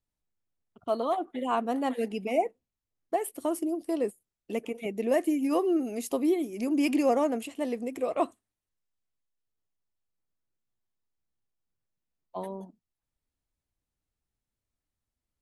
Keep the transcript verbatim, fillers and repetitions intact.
خلاص كده عملنا الواجبات، بس خلاص اليوم خلص. لكن دلوقتي اليوم مش طبيعي، اليوم بيجري ورانا مش احنا اللي بنجري وراه. اه.